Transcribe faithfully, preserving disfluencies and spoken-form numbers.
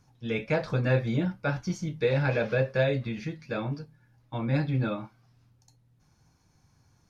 Les quatre navires participèrent à la bataille du Jutland en mer du Nord.